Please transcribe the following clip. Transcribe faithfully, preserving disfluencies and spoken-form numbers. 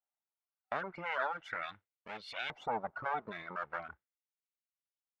M K Ultra is actually the code name of a